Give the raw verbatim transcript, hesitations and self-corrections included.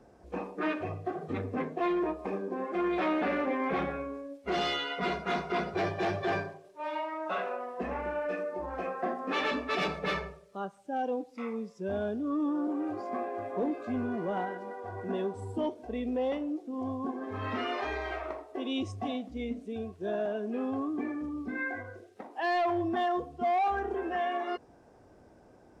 Passaram-se os anos, continua meu sofrimento, triste desengano é o meu tormento.